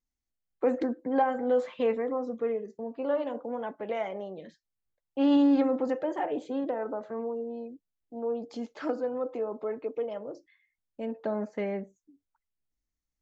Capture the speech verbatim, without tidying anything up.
Pues las, los jefes, los superiores, como que lo vieron como una pelea de niños. Y yo me puse a pensar, y sí, la verdad fue muy, muy chistoso el motivo por el que peleamos. Entonces,